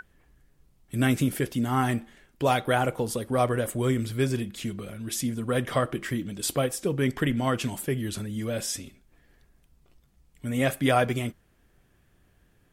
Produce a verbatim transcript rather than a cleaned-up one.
In nineteen fifty-nine, black radicals like Robert F. Williams visited Cuba and received the red carpet treatment despite still being pretty marginal figures on the U S scene. When the F B I began